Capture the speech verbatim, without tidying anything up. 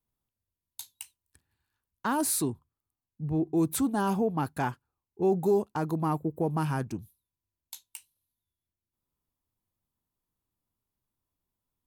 A S U bụ otu na-ahụ maka ogo agụmakwụkwọ mahadum.